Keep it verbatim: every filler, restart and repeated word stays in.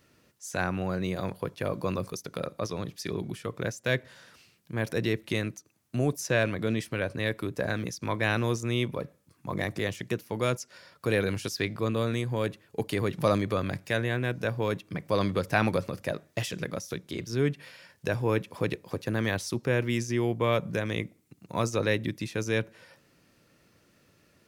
számolni, hogyha gondolkoztak azon, hogy pszichológusok lesztek, mert egyébként módszer, meg önismeret nélkül te elmész magánozni, vagy magánklienseket fogadsz, akkor érdemes azt végig gondolni, hogy oké, okay, hogy valamiből meg kell élned, de hogy meg valamiből támogatnod kell esetleg azt, hogy képződj, de hogy, hogy hogyha nem jársz szupervízióba, de még azzal együtt is azért